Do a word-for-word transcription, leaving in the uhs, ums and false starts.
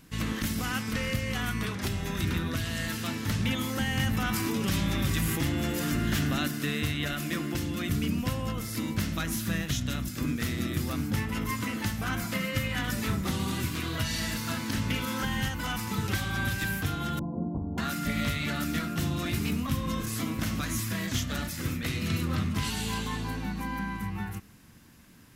Bateia meu boi, me leva, me leva por onde for. Bateia meu boi, mimoso, faz festa pro meu amor. Bateia meu boi, me leva, me leva por onde for. Bateia meu boi, mimoso, faz festa pro meu amor.